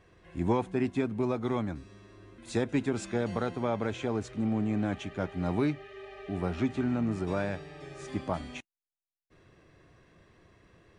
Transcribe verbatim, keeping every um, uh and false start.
Его авторитет был огромен. Вся питерская братва обращалась к нему не иначе, как на «вы», уважительно называя Степаныч.